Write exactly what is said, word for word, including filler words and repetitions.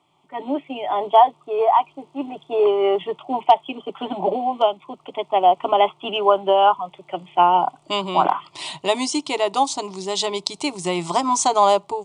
Nous, c'est un jazz qui est accessible et qui est, je trouve, facile. C'est plus groove, un truc peut-être à la, comme à la Stevie Wonder, un truc comme ça. Mm-hmm. Voilà. La musique et la danse, ça ne vous a jamais quitté. Vous avez vraiment ça dans la peau.